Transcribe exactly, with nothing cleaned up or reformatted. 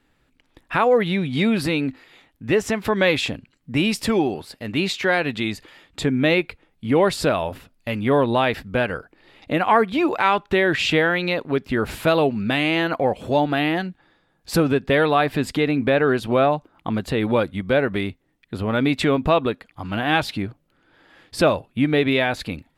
How are you using this information, these tools, and these strategies to make yourself and your life better? And are you out there sharing it with your fellow man or woman so that their life is getting better as well? I'm going to tell you what, you better be, because when I meet you in public, I'm going to ask you. So you may be asking,